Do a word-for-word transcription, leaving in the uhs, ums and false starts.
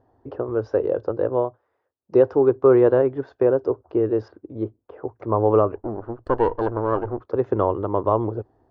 kan man väl säga, utan det var det tåget började i gruppspelet och det gick och man var väl aldrig ohotade, eller man var aldrig hotad i finalen när man vann mot